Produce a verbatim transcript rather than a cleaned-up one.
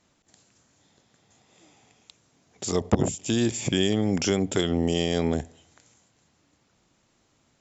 запусти фильм джентльмены